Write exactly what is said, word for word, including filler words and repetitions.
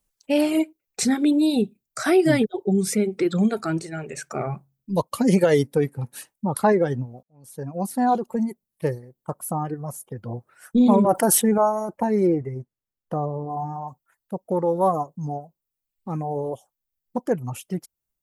ええ、ちなみに、海うん。外の温泉ってどんな感じなんですか？ま、海外というか、ま、海外の温泉温泉ある国ってたくさんありますけど、ま、うん。私がタイで行ったところは、もう、あの、ホテルのして